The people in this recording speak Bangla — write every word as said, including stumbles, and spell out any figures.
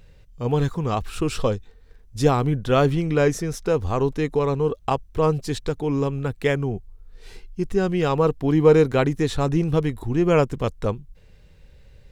আমার এখন আফসোস হয় যে আমি ড্রাইভিং লাইসেন্সটা ভারতে করানোর আপ্রাণ চেষ্টা করলাম না কেন। এতে আমি আমার পরিবারের গাড়িতে স্বাধীনভাবে ঘুরে বেড়াতে পারতাম।